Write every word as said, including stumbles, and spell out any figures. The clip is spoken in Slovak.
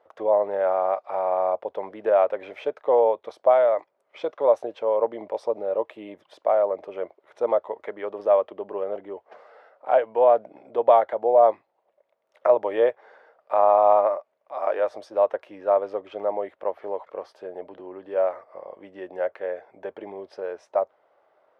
aktuálne a, a potom videá, takže všetko to spája, všetko vlastne, čo robím posledné roky, spája len to, že chcem ako keby odovzdávať tú dobrú energiu. Aj bola doba, aká bola, alebo je, a, a ja som si dal taký záväzok, že na mojich profiloch proste nebudú ľudia vidieť nejaké deprimujúce staty.